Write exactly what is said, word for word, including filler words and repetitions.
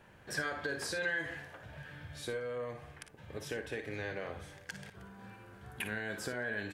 Top dead center. So let's start taking that off. Alright, sorry I didn't